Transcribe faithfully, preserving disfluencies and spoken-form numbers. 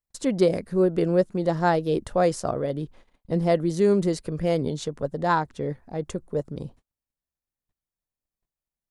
Mister Dick, who had been with me to Highgate twice already, and had resumed his companionship with the doctor, I took with me.